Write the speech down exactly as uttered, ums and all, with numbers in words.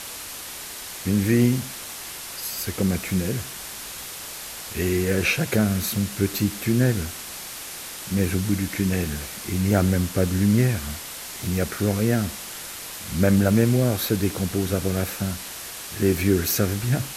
Une vie, c'est comme un tunnel. Et à chacun son petit tunnel. Mais au bout du tunnel, il n'y a même pas de lumière. Il n'y a plus rien. Même la mémoire se décompose avant la fin. Les vieux le savent bien.